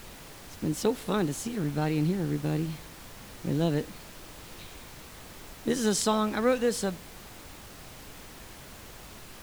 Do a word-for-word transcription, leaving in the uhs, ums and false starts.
It's been so fun to see everybody and hear everybody. We love it. This is a song, I wrote this a